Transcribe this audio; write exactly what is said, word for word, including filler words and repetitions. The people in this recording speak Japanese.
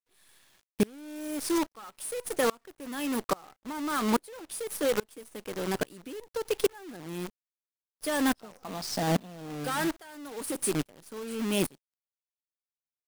えー、そうか。季節で分けてないのか。まあまあ、もちろん季節といえば季節だけど、なんかイベント的なんだね。じゃあなんか、そうかもしれない。うん、元旦のおせちみたいな、そういうイメージ。